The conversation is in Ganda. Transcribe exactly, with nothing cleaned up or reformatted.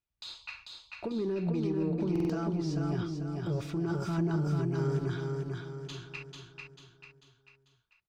kumi na bbiri bw'okuyisa ofuna ana ana.